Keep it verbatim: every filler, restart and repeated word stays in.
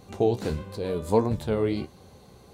important uh, voluntary